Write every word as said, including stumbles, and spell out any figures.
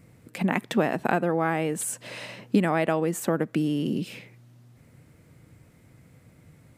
connect with. Otherwise, you know, I'd always sort of be